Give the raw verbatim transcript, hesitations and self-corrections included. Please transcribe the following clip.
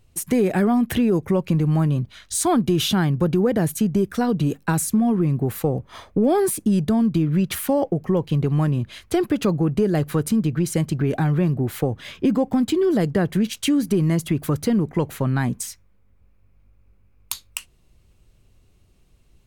Day around three o'clock in the morning, sun dey shine but the weather still dey cloudy as small rain go fall. Once e don dey reach four o'clock in the morning, temperature go dey like fourteen degrees centigrade and rain go fall. E go continue like that reach Tuesday next week for ten o'clock for night.